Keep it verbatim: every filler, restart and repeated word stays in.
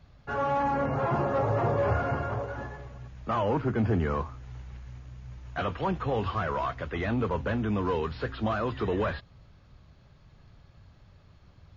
Now to continue. At a point called High Rock, at the end of a bend in the road six miles to the west.